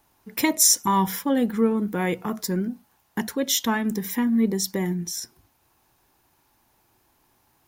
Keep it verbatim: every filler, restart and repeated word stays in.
The kits are fully grown by autumn, at which time the family disbands.